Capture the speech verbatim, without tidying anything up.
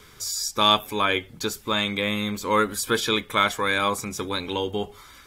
stuff like just playing games, or especially Clash Royale since it went global.